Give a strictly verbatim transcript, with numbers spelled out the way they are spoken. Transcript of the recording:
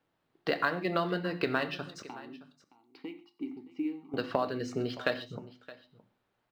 Der angenommene Gemeinschaftsrahmen trägt diesen Zielen und Erfordernissen nicht Rechnung.